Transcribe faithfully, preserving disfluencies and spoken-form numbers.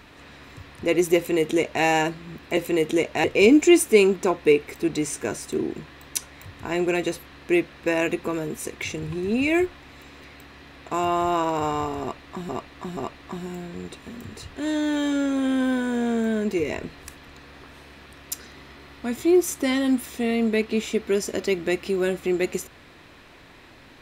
That is definitely uh, definitely an interesting topic to discuss too. I'm gonna just prepare the comment section here. Uh, uh, uh, and, and, and yeah. My friend Stan and friend Becky shippers attack Becky when friend Becky